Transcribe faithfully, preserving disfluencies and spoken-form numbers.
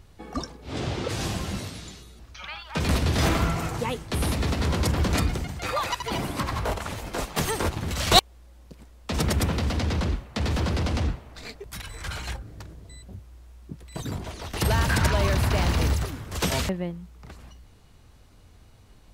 Last player standing. Seven.